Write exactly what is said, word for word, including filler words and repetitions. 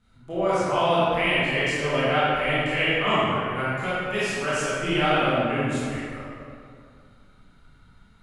Boys call it pancakes till they got pancake hungry, and I cut this recipe out of a newspaper.